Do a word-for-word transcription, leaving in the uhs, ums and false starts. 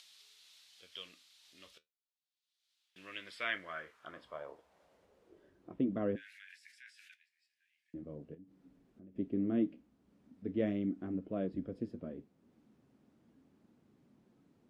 They've done nothing. Running the same way, and it's failed. I think Barry has made a success of the businesses that he's involved in, and if he can make the game and the players who participate